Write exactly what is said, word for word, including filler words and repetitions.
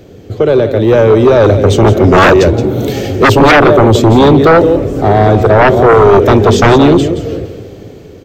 Mejora la calidad de vida de las personas con V I H. Es un reconocimiento al trabajo de tantos años